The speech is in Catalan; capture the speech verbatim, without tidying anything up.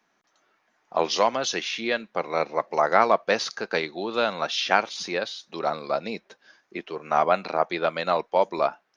Els homes eixien per arreplegar la pesca caiguda en les xàrcies durant la nit i tornaven ràpidament al poble.